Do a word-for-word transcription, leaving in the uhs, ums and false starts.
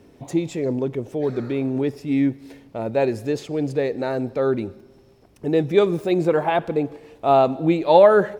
teaching. I'm looking forward to being with you. Uh, that is this Wednesday at nine thirty. And then a few other things that are happening. Um, we are